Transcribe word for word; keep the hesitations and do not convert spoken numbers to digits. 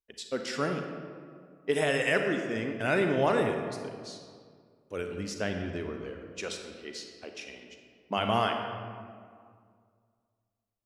It's a train. It had everything, and I didn't even want any of those things. But at least I knew they were there, just in case I changed my mind.